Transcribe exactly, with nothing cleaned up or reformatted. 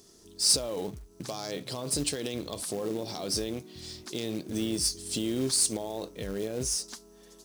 So, by concentrating affordable housing in these few small areas,